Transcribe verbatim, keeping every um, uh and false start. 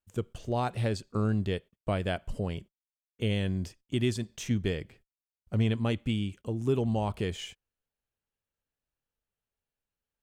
the plot has earned it by that point, and it isn't too big. I mean, it might be a little mawkish.